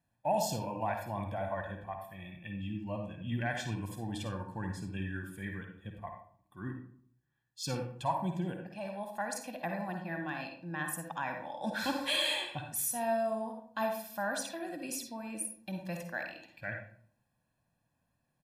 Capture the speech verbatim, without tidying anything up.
also a lifelong diehard hip-hop fan, and you love them. You actually, before we started recording, said they're your favorite hip-hop group. So talk me through it. Okay, well, first, could everyone hear my massive eye roll? So I first heard of the Beastie Boys in fifth grade. Okay.